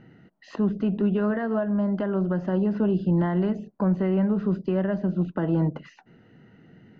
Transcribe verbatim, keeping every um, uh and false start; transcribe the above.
Sustituyó gradualmente a los vasallos originales, concediendo sus tierras a sus parientes.